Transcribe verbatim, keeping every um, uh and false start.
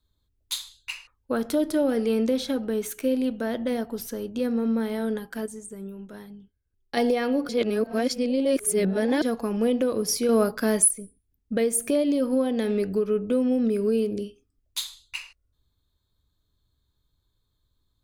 Watoto waliendesha baiskeli baada ya kusaidia mama yao na kazi za nyumbani. Alianguka eneo lililozebana kwa mwendo usio wa kasi. Baiskeli huwa na migurudumu miwili.